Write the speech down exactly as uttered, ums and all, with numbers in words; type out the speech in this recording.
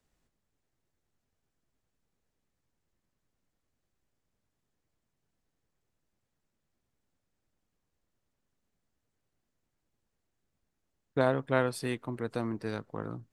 Claro, claro, sí, completamente de acuerdo.